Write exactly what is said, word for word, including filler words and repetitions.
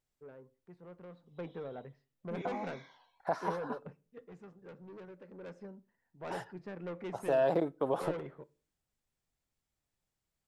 online, que son otros veinte dólares. ¿Me lo compran? Y bueno, esos los niños de esta generación van a escuchar lo que O es sea, el es como, oh, hijo.